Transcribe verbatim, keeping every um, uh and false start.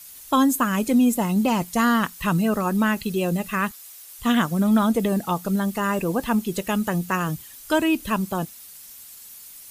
ตอนสายจะมีแสงแดดจ้าทำให้ร้อนมากทีเดียวนะคะถ้าหากว่าน้องๆจะเดินออกกำลังกายหรือว่าทำกิจกรรมต่างๆก็รีบทำตอน